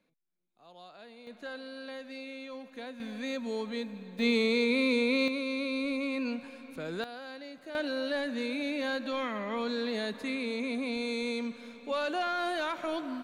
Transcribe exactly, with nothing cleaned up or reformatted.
أرأيت الذي يكذب بالدين فذلك الذي يدع اليتيم ولا يحض